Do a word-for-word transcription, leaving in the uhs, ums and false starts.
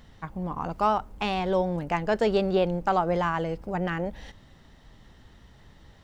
คุณหมอแล้วก็แอร์ลงเหมือนกันก็จะเย็นๆตลอดเวลาเลยวันนั้น